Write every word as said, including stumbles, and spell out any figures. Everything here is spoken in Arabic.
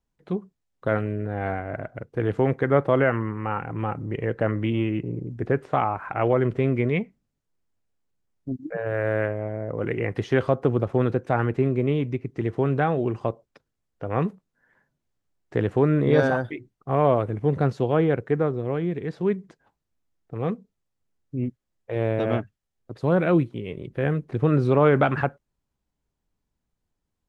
كان آه، تليفون كده طالع مع, مع بي- كان بي بتدفع حوالي ميتين جنيه. آه، ولا يعني تشتري خط فودافون وتدفع ميتين جنيه يديك التليفون ده والخط. تمام. تليفون ايه يا ياه. صاحبي؟ اه تليفون كان صغير كده، زراير اسود. تمام. مم. آه. تمام. كان صغير قوي يعني، فاهم؟ تليفون الزراير بقى محت